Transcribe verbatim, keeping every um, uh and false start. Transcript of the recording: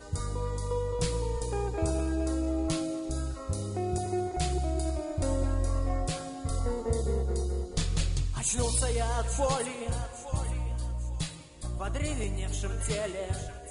Очнулся я от боли в одревеневшем теле.